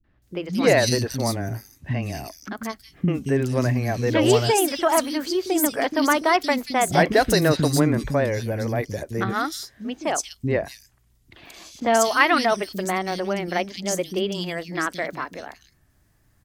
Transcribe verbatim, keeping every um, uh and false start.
They just yeah, they just want to hang out. Okay. They just want to hang out. They so don't want to. So, so, so he's saying, the, so my guy friend said that. I definitely know some women players that are like that. They uh huh. Just, Me too. Yeah. So I don't know if it's the men or the women, but I just know that dating here is not very popular.